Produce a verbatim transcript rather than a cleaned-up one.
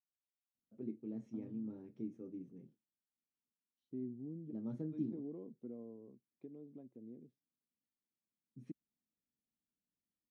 película así Ah, animada que hizo Disney. según yo, La no más estoy antigua. seguro, pero ¿qué no es Blancanieves? Sí,